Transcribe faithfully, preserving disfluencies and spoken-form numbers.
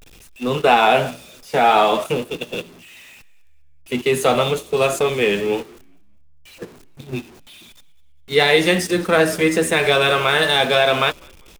Não dá. Tchau. Fiquei só na musculação mesmo. E aí, gente do CrossFit, assim, a galera mais, a galera mais